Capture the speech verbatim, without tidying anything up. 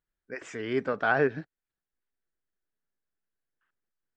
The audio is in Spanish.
Eh, Sí, total.